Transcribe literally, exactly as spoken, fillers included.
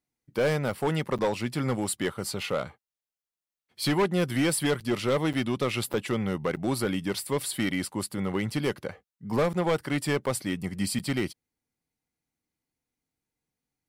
Тая на фоне продолжительного успеха США. Сегодня две сверхдержавы ведут ожесточенную борьбу за лидерство в сфере искусственного интеллекта, главного открытия последних десятилетий.